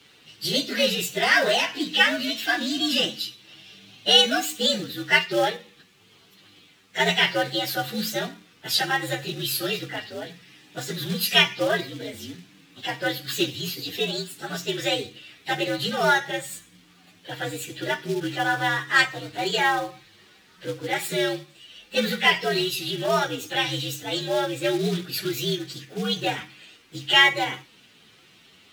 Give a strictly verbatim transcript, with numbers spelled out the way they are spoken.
Direito registral é aplicar o direito de família, hein, gente? É, nós temos o cartório. Cada cartório tem a sua função, as chamadas atribuições do cartório. Nós temos muitos cartórios no Brasil, e cartórios por serviços diferentes. Então nós temos aí tabelião de notas, para fazer escritura pública, lavar ata notarial, procuração. Temos o cartório registro de imóveis, para registrar imóveis, é o único, exclusivo, que cuida de cada